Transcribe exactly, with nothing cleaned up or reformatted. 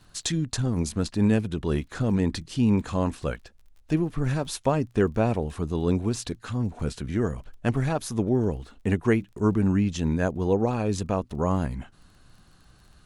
two tongues must inevitably come into keen conflict. They will perhaps fight their battle for the linguistic conquest of Europe, and perhaps of the world, in a great urban region that will arise about the Rhine.